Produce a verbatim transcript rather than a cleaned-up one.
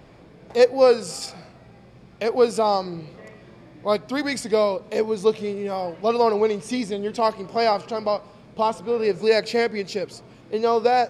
It was, it was um, like three weeks ago, it was looking, you know, let alone a winning season. You're talking playoffs, you're talking about possibility of L E A C championships. You know, that